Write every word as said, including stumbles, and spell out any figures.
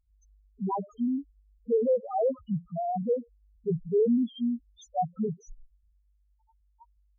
Dazu gehört auch die Frage des römischen Statuts.